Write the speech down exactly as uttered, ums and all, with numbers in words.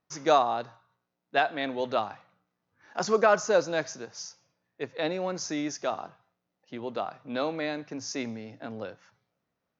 God, that man will die. That's what God says in Exodus. If anyone sees God, he will die. No man can see me and live.